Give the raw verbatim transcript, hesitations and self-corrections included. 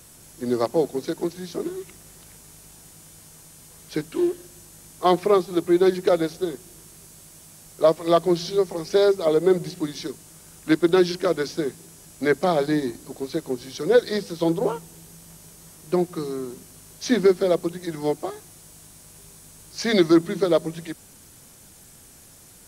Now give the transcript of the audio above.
Il ne va pas au Conseil constitutionnel. C'est tout. En France, le président Giscard d'Estaing, la, la Constitution française a les mêmes dispositions. Le président Giscard d'Estaing n'est pas allé au Conseil constitutionnel et c'est son droit. Donc, euh, s'il veut faire la politique, ils ne vont pas. S'ils ne veulent plus faire la politique, ils